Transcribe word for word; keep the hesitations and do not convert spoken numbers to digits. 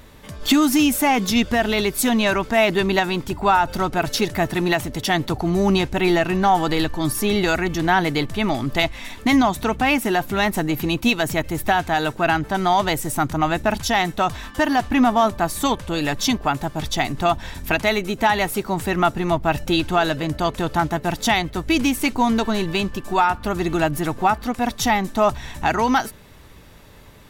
Chiusi i seggi per le elezioni europee duemilaventiquattro per circa tremilasettecento comuni e per il rinnovo del Consiglio regionale del Piemonte, nel nostro paese l'affluenza definitiva si è attestata al quarantanove virgola sessantanove per cento, per la prima volta sotto il cinquanta per cento. Fratelli d'Italia si conferma primo partito al ventotto virgola ottanta per cento, P D secondo con il ventiquattro virgola zero quattro per cento. A Roma